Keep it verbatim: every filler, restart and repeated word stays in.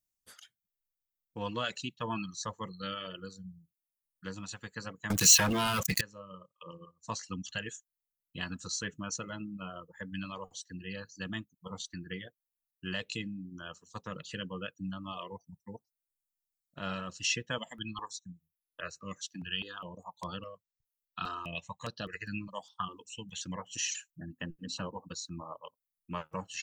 والله اكيد طبعا السفر ده لازم لازم اسافر كذا مكان في السنه في كذا آه، فصل مختلف. يعني في الصيف مثلا آه، بحب ان انا اروح اسكندريه. زمان كنت بروح اسكندريه، لكن آه، في الفتره الاخيره بدات ان انا اروح مطروح. آه، في الشتاء بحب ان انا اروح اسكندريه، بس اروح اسكندريه او اروح القاهره. آه، فكرت قبل كده ان انا اروح الاقصر بس ما رحتش، يعني كان نفسي اروح بس ما ما رحتش